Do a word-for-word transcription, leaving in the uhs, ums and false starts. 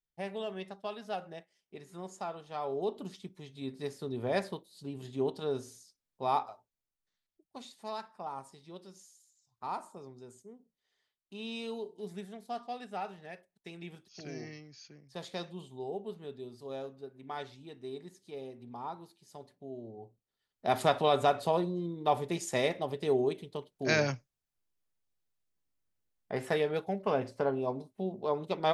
regulamento atualizado, né? Eles lançaram já outros tipos de desse universo, outros livros de outras. Cla... Eu gosto de falar classes, de outras raças, vamos dizer assim. E o- os livros não são atualizados, né? Tipo, tem livro, tipo. Sim, sim. Você acha que é dos lobos, meu Deus? Ou é o de de magia deles, que é de magos, que são, tipo. É, foi atualizado só em noventa e sete, noventa e oito, então, tipo. É, Aí isso aí é meio complexo pra mim. É a única, é a única